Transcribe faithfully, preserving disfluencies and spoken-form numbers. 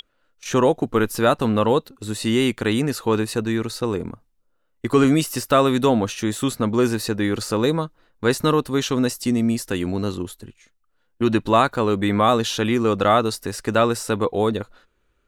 Щороку перед святом народ з усієї країни сходився до Єрусалима. І коли в місті стало відомо, що Ісус наблизився до Єрусалима, весь народ вийшов на стіни міста йому назустріч. Люди плакали, обіймали, шаліли од радости, скидали з себе одяг,